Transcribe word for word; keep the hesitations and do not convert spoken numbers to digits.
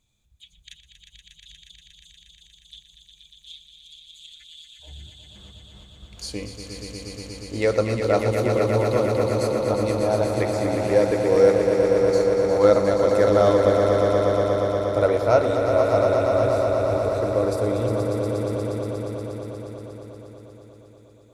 Sí. Y yo también trabajo en remoto, entonces también me da la flexibilidad de poder moverme a cualquier lado para, para viajar y trabajar a la vez. Por ejemplo, ahora estoy en Lima.